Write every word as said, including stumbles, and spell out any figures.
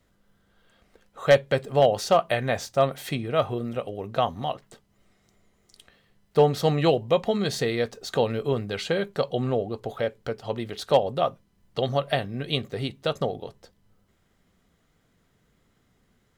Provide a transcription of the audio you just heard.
Skeppet Vasa är nästan fyrahundra år gammalt. De som jobbar på museet ska nu undersöka om något på skeppet har blivit skadad. De har ännu inte hittat något.